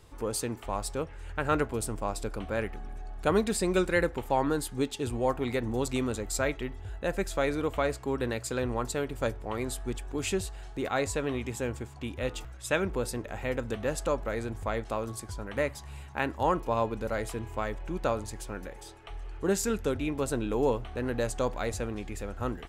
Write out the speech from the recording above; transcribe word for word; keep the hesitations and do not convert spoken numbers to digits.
percent faster and one hundred percent faster comparatively. Coming to single-threaded performance, which is what will get most gamers excited, the F X five oh five scored an excellent one hundred seventy-five points, which pushes the i seven eighty-seven fifty H seven percent ahead of the desktop Ryzen five sixty-six hundred X and on par with the Ryzen five twenty-six hundred X, but is still thirteen percent lower than the desktop i seven eighty-seven hundred.